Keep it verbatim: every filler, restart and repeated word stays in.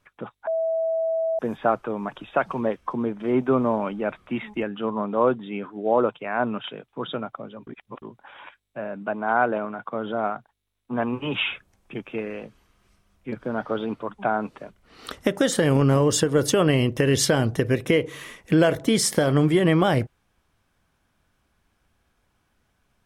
Ho pensato, ma chissà come, come vedono gli artisti al giorno d'oggi, il ruolo che hanno, se forse è una cosa un po' più eh, banale, è una cosa, una niche più che, più che una cosa importante. E questa è un'osservazione interessante, perché l'artista non viene mai